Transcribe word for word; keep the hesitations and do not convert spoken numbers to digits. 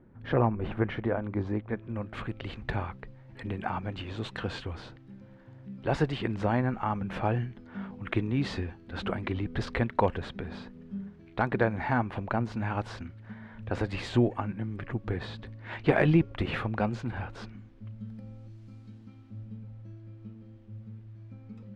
Shalom, ich wünsche dir einen gesegneten und friedlichen Tag in den Armen Jesus Christus. Lasse dich in seinen Armen fallen und genieße, dass du ein geliebtes Kind Gottes bist. Danke deinem Herrn vom ganzen Herzen, dass er dich so annimmt, wie du bist. Ja, er liebt dich vom ganzen Herzen.